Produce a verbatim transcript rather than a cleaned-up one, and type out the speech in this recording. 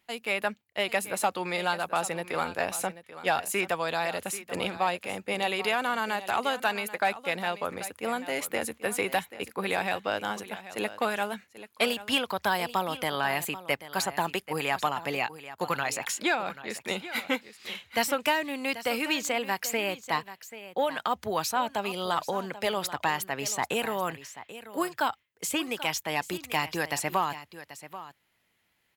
vaikeita, eikä sitä satu millään tapaa siinä tilanteessa. Ja siitä voidaan edetä sitten niihin vaikeimpiin. Eli ideana on aina, että aloitetaan niistä kaikkein helpoimmista tilanteista ja sitten siitä pikkuhiljaa helpotetaan sitä sille koiralle. Eli pilkotaan ja palotellaan ja sitten kasataan pikkuhiljaa palapeliä kokonaiseksi. Joo, just niin. Tässä on käynyt nyt hyvin selväksi se, että on apua saatavilla, on pelosta päästävissä eroon. Kuinka sinnikästä ja pitkää työtä se vaatii?